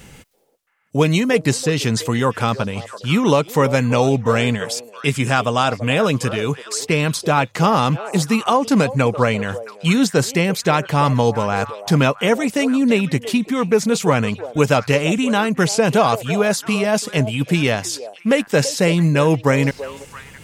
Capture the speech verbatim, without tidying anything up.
When you make decisions for your company, you look for the no-brainers. If you have a lot of mailing to do, Stamps dot com is the ultimate no-brainer. Use the Stamps dot com mobile app to mail everything you need to keep your business running with up to eighty-nine percent off U S P S and U P S. Make the same no-brainer